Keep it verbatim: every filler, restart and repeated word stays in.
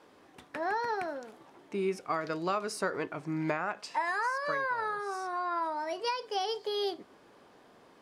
Oh. These are the Love assortment of matte oh. sprinkles. Oh, they're tasty.